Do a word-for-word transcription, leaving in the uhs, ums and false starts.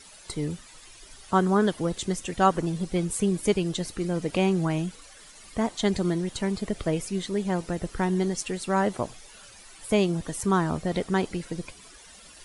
two, on one of which Mister Daubeny had been seen sitting just below the gangway, that gentleman returned to the place usually held by the Prime Minister's rival, saying with a smile that it might be for the